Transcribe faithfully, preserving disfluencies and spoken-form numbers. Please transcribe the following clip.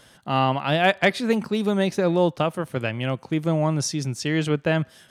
Um, I, I actually think Cleveland makes it a little tougher for them. You know, Cleveland won the season series with them.